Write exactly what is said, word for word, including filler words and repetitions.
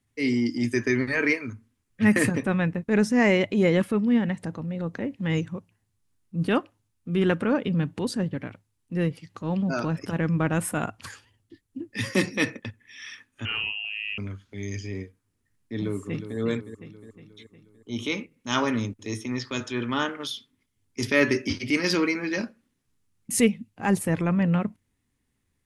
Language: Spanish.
y, y te terminas riendo. Exactamente. Pero o sea, ella- y ella fue muy honesta conmigo, ¿ok? Me dijo, yo vi la prueba y me puse a llorar. Yo dije, ¿cómo puedo Ay, estar embarazada? no puede ser. Qué loco. Sí, Pero bueno, sí, sí, sí, sí. ¿y qué? Ah, bueno, entonces tienes cuatro hermanos. Espérate, ¿y tienes sobrinos ya? Sí, al ser la menor,